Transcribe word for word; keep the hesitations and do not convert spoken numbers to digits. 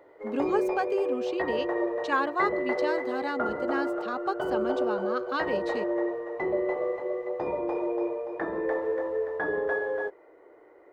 બૃહસ્પતિ ઋષિને ચાર્વાક વિચારધારા મતના સ્થાપક સમજવામાં આવે છે.